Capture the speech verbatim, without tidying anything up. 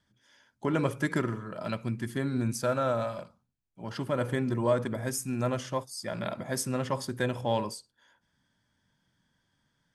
كل ما افتكر انا كنت فين من سنة واشوف انا فين دلوقتي، بحس ان انا الشخص، يعني بحس ان انا شخص تاني خالص.